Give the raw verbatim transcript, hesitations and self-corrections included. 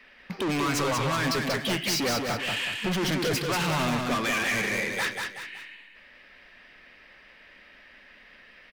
Sattumaisella hain sitä kiksiältä. Pysyisin tästä vähän aikaa vielä hereillä.